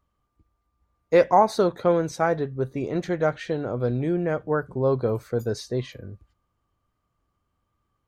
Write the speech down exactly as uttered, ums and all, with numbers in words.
It also coincided with the introduction of a new network logo for the station.